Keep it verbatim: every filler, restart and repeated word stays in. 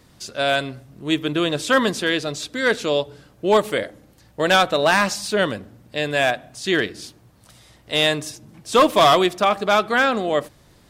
And we've been doing a sermon series on spiritual warfare. We're now at the last sermon in that series. And so far, we've talked about ground warfare.